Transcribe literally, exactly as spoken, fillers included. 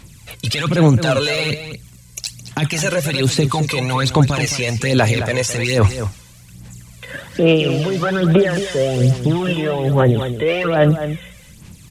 Y quiero preguntarle, ¿a qué se refería usted con que no es compareciente de la J E P en este video? Eh, muy buenos días, eh, Julio, Juan Esteban.